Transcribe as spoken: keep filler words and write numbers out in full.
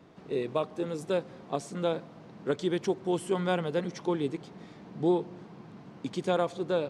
E, baktığınızda aslında rakibe çok pozisyon vermeden üç gol yedik. Bu iki taraflı da